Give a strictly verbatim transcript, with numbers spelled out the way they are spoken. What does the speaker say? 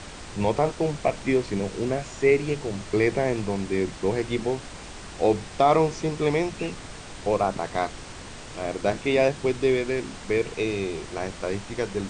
no tanto un partido, sino una serie completa en donde dos equipos optaron simplemente por atacar. La verdad es que ya después de ver, ver eh, las estadísticas del